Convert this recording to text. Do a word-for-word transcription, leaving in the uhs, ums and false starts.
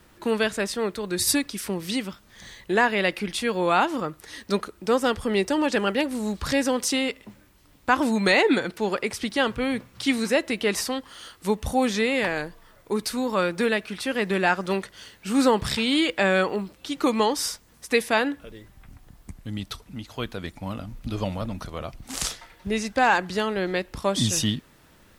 conversation autour de ceux qui font vivre l'art et la culture au Havre. Donc, dans un premier temps, moi, j'aimerais bien que vous vous présentiez par vous-même pour expliquer un peu qui vous êtes et quels sont vos projets euh, autour de la culture et de l'art. Donc, je vous en prie, euh, on, qui commence ? Stéphane ? Allez. Le micro, micro est avec moi, là, devant moi, donc voilà. N'hésite pas à bien le mettre proche. Ici.